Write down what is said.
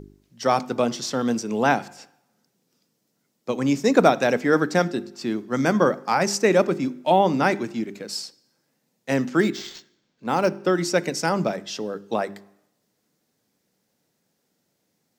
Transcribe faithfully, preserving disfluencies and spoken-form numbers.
dropped a bunch of sermons and left. But when you think about that, if you're ever tempted to, remember, I stayed up with you all night with Eutychus and preached, not a thirty-second soundbite short, like